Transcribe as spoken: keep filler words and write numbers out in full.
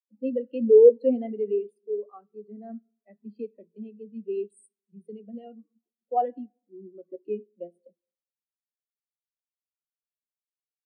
नहीं बल्कि लोग जो है ना मेरे रेट्स को आके जो है ना अप्रिशिएट करते हैं कि जी रेट्स रीजनेबल है और क्वालिटी मतलब कि बेस्ट है।